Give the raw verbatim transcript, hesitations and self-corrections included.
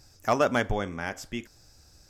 I'll let my boy Matt speak.